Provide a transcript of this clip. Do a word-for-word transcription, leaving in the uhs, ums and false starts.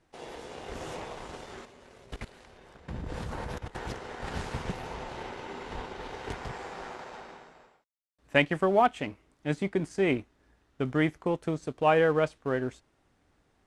Thank you for watching. As you can see, the Breathe Cool two Supply Air respirators